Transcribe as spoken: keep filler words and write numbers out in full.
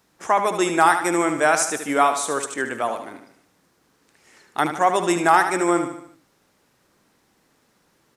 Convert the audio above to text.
probably not going to invest if you outsourced your development. I'm probably not going to